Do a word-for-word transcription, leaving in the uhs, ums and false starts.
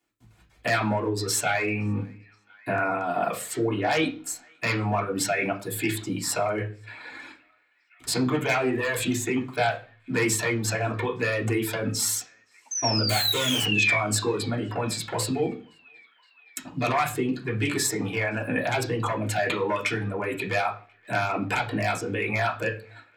our models are saying uh, forty-eight, even one of them saying up to fifty. So some good value there if you think that these teams are going to put their defence on the back burners and just try and score as many points as possible. But I think the biggest thing here, and it has been commentated a lot during the week about um, Papenhuyzen being out, but